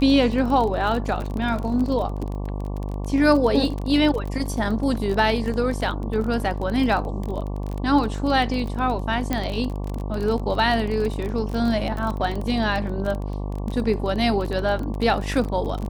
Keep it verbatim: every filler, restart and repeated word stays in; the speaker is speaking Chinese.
毕业之后我要找什么样的工作。其实我一、嗯、因为我之前布局吧，一直都是想就是说在国内找工作，然后我出来这一圈，我发现哎，我觉得国外的这个学术氛围啊、环境啊什么的，就比国内我觉得比较适合我，